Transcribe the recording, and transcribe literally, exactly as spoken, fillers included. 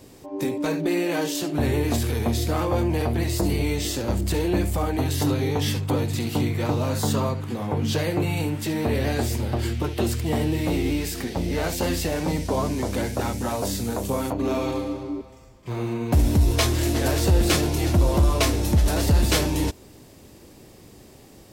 Ты подберешь близко, и снова мне приснишься. В телефоне слышу твой тихий голосок, но уже не интересно, потускнели искры. Я совсем не помню, как добрался на твой блог. mm. Я совсем не помню, я совсем не